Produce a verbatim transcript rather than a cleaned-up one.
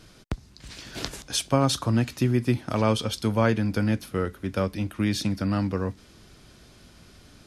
Sparse connectivity allows us to widen the network without increasing the number of